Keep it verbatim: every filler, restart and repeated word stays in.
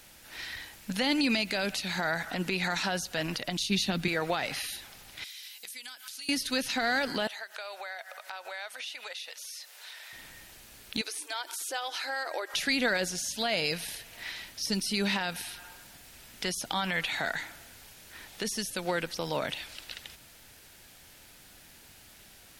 Then you may go to her and be her husband, and she shall be your wife. If you're not pleased with her, let her go where, uh, wherever she wishes. You must not sell her or treat her as a slave, since you have dishonored her. This is the word of the Lord.